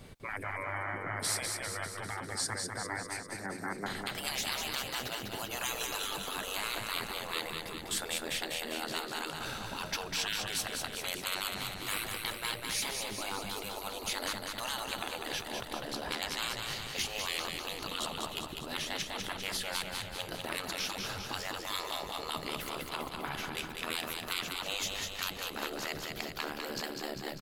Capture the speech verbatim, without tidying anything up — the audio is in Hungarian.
Nagyon szintén további szerintem magyarán húsz évesen élni az ember a csúcsán, hiszen ez a kivétel semmi olyan kívül, nincsenek tulajdonképpen minden sporttal ez a helyzet, és nyilván mint azok, akik versenysportra készülnek, mint a táncosok, azért vannak egyfajta második prioritásban is, hát nyilván az edzőket találni az edzőket